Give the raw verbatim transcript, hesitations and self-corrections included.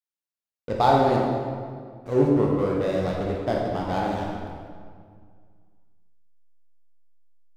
If I went over for a day, like I expected my guy